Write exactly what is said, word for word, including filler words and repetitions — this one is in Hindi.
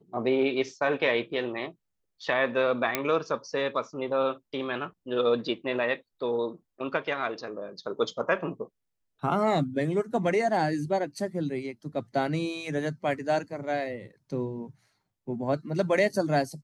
अभी इस साल के आईपीएल में शायद बैंगलोर सबसे पसंदीदा टीम है ना, जो जीतने लायक। तो उनका क्या हाल चल रहा है आजकल, कुछ पता है तुमको? हाँ हाँ, बेंगलोर का बढ़िया रहा इस बार, अच्छा खेल रही है। एक तो कप्तानी रजत पाटीदार कर रहा है, तो वो बहुत मतलब बढ़िया चल रहा है सब।